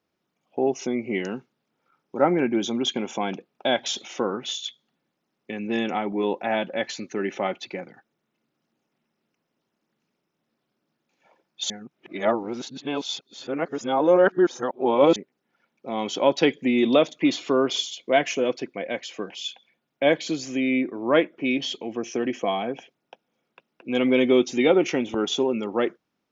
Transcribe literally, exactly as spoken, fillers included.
whole thing here. What I'm going to do is I'm just going to find x first, and then I will add x and thirty-five together. Um, so I'll take the left piece first. Well, actually, I'll take my x first. X is the right piece over thirty-five. And then I'm going to go to the other transversal in the right